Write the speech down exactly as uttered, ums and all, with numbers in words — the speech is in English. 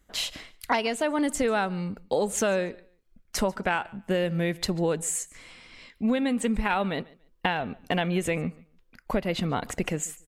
I guess I wanted to um, also talk about the move towards women's empowerment, um, and I'm using quotation marks because